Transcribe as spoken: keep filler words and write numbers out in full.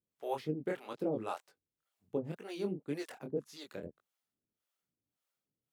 پوشن پٮ۪ٹھ مہ تراو لتھ۔ بہٕ ہیٚکہٕ نہٕ یم کٕنتھ اگر ژٕ یہِ کرکھ۔